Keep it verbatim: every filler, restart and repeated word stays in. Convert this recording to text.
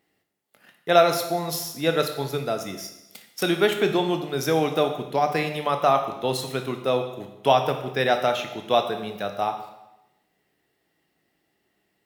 El a răspuns, el răspunzând a zis: să-L iubești pe Domnul Dumnezeul tău cu toată inima ta, cu tot sufletul tău, cu toată puterea ta și cu toată mintea ta.